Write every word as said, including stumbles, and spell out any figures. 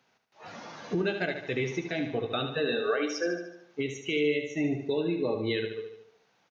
Una característica importante de Razer es que es en código abierto.